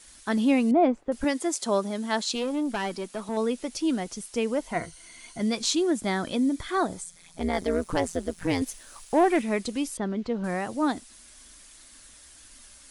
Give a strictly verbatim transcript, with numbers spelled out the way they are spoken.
On hearing this, the princess told him how she had invited the holy Fatima to stay with her, and that she was now in the palace, and at the request of the prince, ordered her to be summoned to her at once.